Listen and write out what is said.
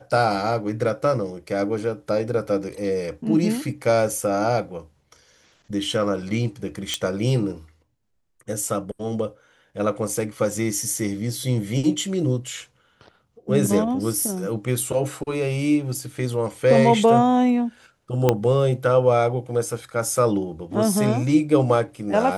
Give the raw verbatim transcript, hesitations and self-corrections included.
a água, hidratar não, que a água já está hidratada. É, Uhum. purificar essa água, deixá-la límpida, cristalina, essa bomba, ela consegue fazer esse serviço em vinte minutos. Um exemplo, você- Nossa. o pessoal foi aí, você fez uma Tomou festa, banho. tomou banho e tal, a água começa a ficar saloba. Você Aham. liga o Ela